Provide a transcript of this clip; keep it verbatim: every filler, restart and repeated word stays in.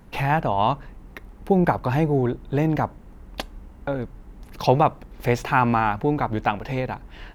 แคทหรอผู้กำกับก็ให้กูเล่นกับเออเขาแบบเฟซไทม์มาผู้กำกับอยู่ต่างประเทศอ่ะ